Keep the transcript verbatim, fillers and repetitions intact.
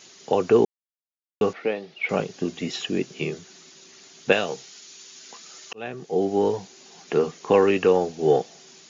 Although her friends tried to dissuade him, Belle climbed over the corridor wall.